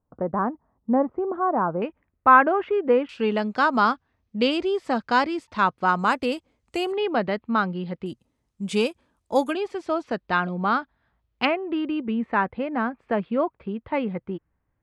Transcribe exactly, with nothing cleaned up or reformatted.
પ્રધાન નરસિમ્હા રાવે પાડોશી દેશ શ્રીલંકામાં ડેરી સહકારી સ્થાપવા માટે તેમની મદદ માંગી હતી, જે ઓગણીસસો સત્તાણુંમાં એન ડી ડી બી સાથેના સહયોગથી થઈ હતી.